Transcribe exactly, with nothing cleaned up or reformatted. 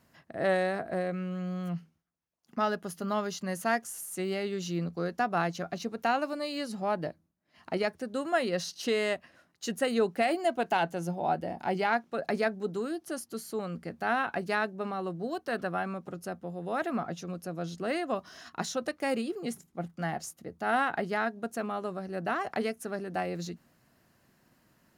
Е, ем, Мали постановочний секс з цією жінкою та бачив. А чи питали вони її згоди? А як ти думаєш, чи, чи це є окей не питати згоди? А як, а як будуються стосунки? Та? А як би мало бути? Давай ми про це поговоримо. А чому це важливо? А що таке рівність в партнерстві? Та? А як би це мало виглядати? А як це виглядає в житті?